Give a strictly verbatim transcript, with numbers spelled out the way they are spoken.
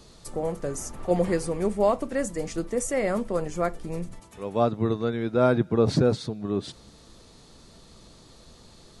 Contas. Como resume o voto, o presidente do T C E, Antônio Joaquim. Aprovado por unanimidade, processo número